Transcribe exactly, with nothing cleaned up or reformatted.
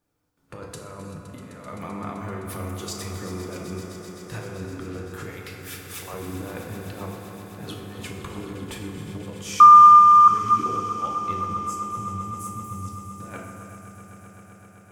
But um, yeah, I'm, I'm, I'm having fun just tinkering with that and having a bit of a creative flow with that. And um, as we mentioned, we're probably going to watch Ready or Not in a minute.